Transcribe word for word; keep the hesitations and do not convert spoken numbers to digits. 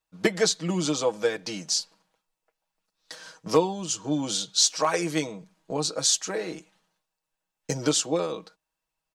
biggest losers of their deeds. Those whose striving was astray in this world.